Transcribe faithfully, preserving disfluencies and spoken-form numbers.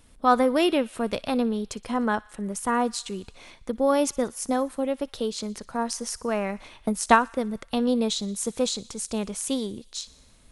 While they waited for the enemy to come up from the side street, the boys built snow fortifications across the square and stocked them with ammunition sufficient to stand a siege.